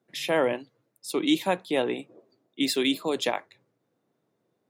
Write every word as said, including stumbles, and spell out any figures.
Sharon, su hija Kelly y su hijo Jack.